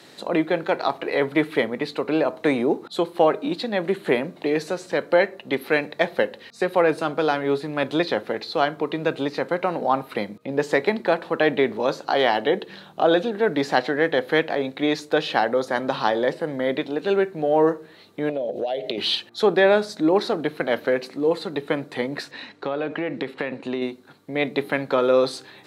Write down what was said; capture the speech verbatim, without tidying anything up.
or you can cut after every frame. It is totally up to you. So for each and every frame, there is a separate different effect. Say for example, I'm using my glitch effect, so I'm putting the glitch effect on one frame. In the second cut, what I did was I added a little bit of desaturated effect. I increased the shadows and the highlights and made it a little bit more, you know, whitish. So there are lots of different effects, lots of different things, color grade differently, made different colors,